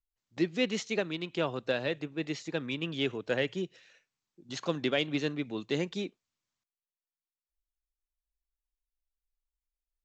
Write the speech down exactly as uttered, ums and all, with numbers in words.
दिव्य दृष्टि का मीनिंग क्या होता है? दिव्य दृष्टि का मीनिंग ये होता है कि जिसको हम डिवाइन विजन भी बोलते हैं कि